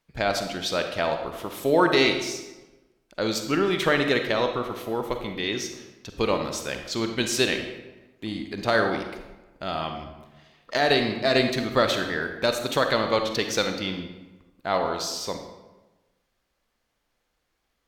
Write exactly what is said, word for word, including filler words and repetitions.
passenger side caliper for four days. I was literally trying to get a caliper for four fucking days to put on this thing. So it had been sitting the entire week. Um, adding adding to the pressure here. That's the truck I'm about to take seventeen hours. Some